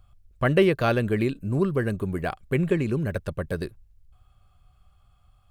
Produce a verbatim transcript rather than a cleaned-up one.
பண்டைய காலங்களில் நூல் வழங்கும் விழா பெண்களிலும் நடத்தப்பட்டது.